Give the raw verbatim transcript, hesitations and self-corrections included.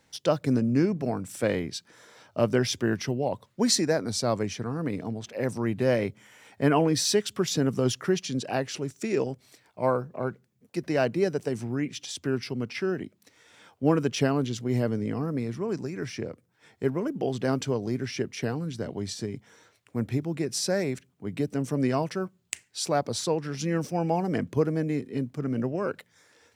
stuck in the newborn phase of their spiritual walk. We see that in the Salvation Army almost every day. And only six percent of those Christians actually feel or, or get the idea that they've reached spiritual maturity. One of the challenges we have in the Army is really leadership. It really boils down to a leadership challenge that we see. When people get saved, we get them from the altar, slap a soldier's uniform on them, and put them into, and put them into work.